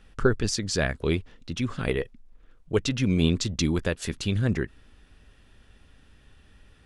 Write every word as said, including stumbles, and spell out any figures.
purpose exactly did you hide it? What did you mean to do with that fifteen hundred?